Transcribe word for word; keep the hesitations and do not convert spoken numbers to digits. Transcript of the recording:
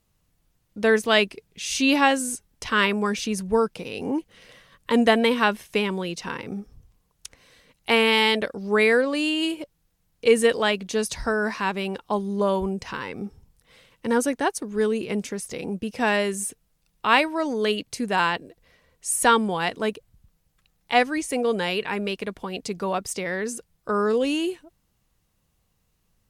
there's like, she has time where she's working, and then they have family time. And rarely is it like just her having alone time. And I was like, that's really interesting, because I relate to that somewhat. Like, every single night I make it a point to go upstairs early